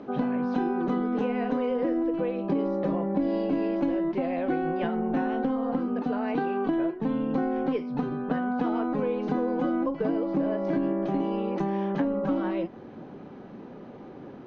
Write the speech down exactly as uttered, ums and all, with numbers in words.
Flies through the air with the greatest of ease, a daring young man on the flying trapeze. His movements are graceful, for girls does he please, and my